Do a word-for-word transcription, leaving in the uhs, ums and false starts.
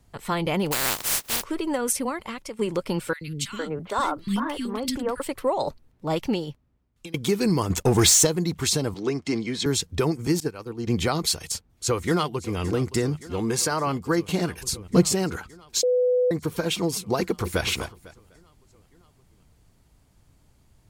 find anywhere else, including those who aren't actively looking for a new job, for a new job but might be open to the perfect role, like me. In a given month, over seventy percent of LinkedIn users don't visit other leading job sites. So if you're not looking on LinkedIn, you'll miss out on great candidates like Sandra. Professionals like a professional.